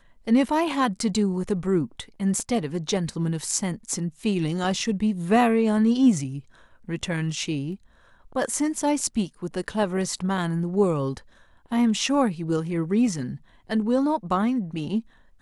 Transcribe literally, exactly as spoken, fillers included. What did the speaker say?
and if I had to do with a brute instead of a gentleman of sense and feeling, I should be very uneasy," returned she. "But since I speak with the cleverest man in the world, I am sure he will hear reason, and will not bind me,